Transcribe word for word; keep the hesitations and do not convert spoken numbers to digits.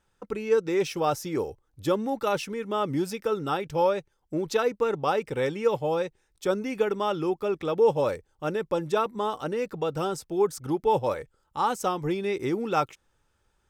પ્રિય દેશવાસીઓ, જમ્મુ કાશ્મીરમાં મ્યુઝિકલ નાઇટ હોય, ઊંચાઈ પર બાઇક રેલીઓ હોય, ચંદીગઢમાં લોકલ ક્લબો હોય અને પંજાબમાં અનેક બધાં સ્પોર્ટ્સ ગ્રુપો હોય, આ સાંભળીને એવું લાગશે